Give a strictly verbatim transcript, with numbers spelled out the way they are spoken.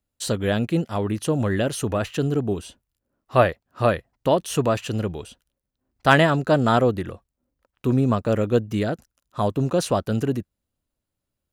सगळ्यांकीन आवडीचो म्हणल्यार सुभाषचंद्र बोस. हय, हय, तोच सुभाषचंद्र बोस. ताणें आमकां नारो दिलो, तुमी म्हाका रगत दियात, हांव तुमकां स्वातंत्र्य दित